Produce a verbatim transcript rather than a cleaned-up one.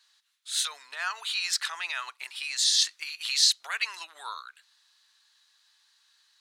So now he's coming out and he is he's spreading the word